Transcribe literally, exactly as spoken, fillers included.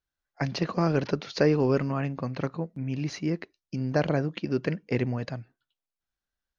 Antzekoa gertatu zaie gobernuaren kontrako miliziek indarra eduki duten eremuetan.